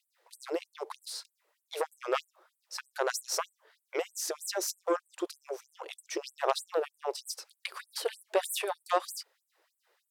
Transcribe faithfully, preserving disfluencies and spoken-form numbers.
questionner et on commence. Il va y en a, c'est un assassin, mais c'est aussi un symbole pour tout un mouvement et toute une génération d'anarcho-antistes. Écoute, cela te perçu en force.